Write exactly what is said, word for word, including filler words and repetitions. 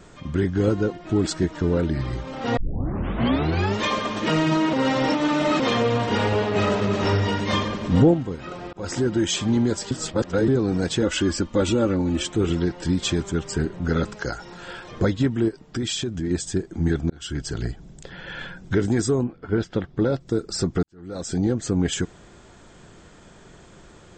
Бригада польской кавалерии. Бомбы, последующие немецкие стрелы, начавшиеся пожары, уничтожили три четверти городка. Погибли тысяча двести мирных жителей. Гарнизон Вестерплятте сопротивлялся немцам еще